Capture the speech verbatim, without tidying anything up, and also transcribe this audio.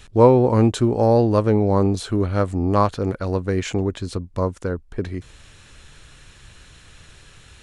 Woe unto all loving ones who have not an elevation which is above their pity.